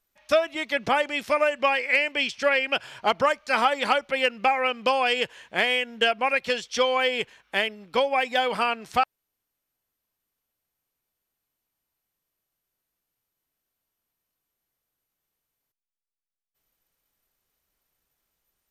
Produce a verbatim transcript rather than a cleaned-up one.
Third, You Can Pay Me, followed by Ambi Stream, a break to Hey Hopi and Burrum Boy, and uh, Monica's Joy and Galway Johan Fa.